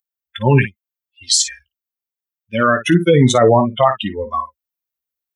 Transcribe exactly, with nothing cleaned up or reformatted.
"Tony," he said, "there are two things I want to talk to you about."